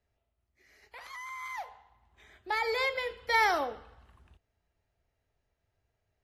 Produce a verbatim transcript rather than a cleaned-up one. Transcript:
My lemon fell.